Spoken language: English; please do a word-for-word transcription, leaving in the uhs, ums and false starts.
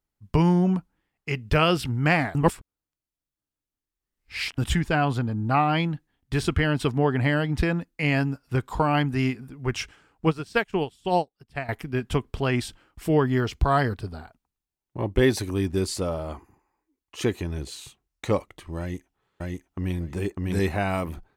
Boom. It does math. The two thousand nine disappearance of Morgan Harrington and the crime, the which was a sexual assault attack that took place four years prior to that. Well, basically, this uh, chicken is cooked, right? Right. I mean, they. I mean, they have